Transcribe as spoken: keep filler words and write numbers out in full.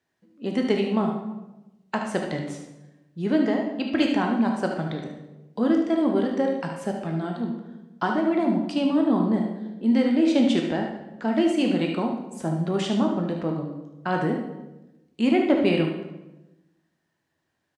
எது தெரியுமா? அக்செப்டன்ஸ். இவங்க இப்படித்தான் அக்செப்ட் பண்ணுறது. ஒருத்தரை ஒருத்தர் அக்செப்ட் பண்ணாலும் அதை விட முக்கியமான ஒன்று இந்த ரிலேஷன்ஷிப்பை கடைசி வரைக்கும் சந்தோஷமாக கொண்டு போகும். அது இரண்டு பேரும்